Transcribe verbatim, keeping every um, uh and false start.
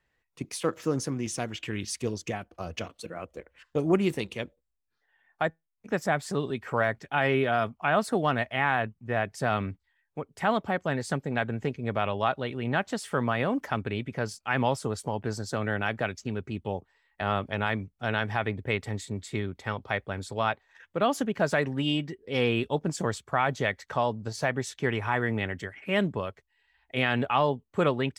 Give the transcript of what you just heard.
to start filling some of these cybersecurity skills gap uh, jobs that are out there. But what do you think, Kip? I think that's absolutely correct. I uh, I also want to add that um, what, talent pipeline is something I've been thinking about a lot lately, not just for my own company, because I'm also a small business owner and I've got a team of people, um, and I'm and I'm having to pay attention to talent pipelines a lot, but also because I lead a open source project called the Cybersecurity Hiring Manager Handbook. And I'll put a link